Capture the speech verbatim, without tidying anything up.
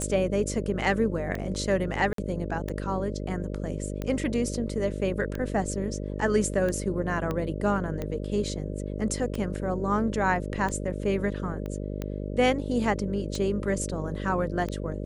next day, they took him everywhere and showed him everything about the college and the place, introduced him to their favorite professors, at least those who were not already gone on their vacations, and took him for a long drive past their favorite haunts. Then he had to meet Jane Bristol and Howard Letchworth,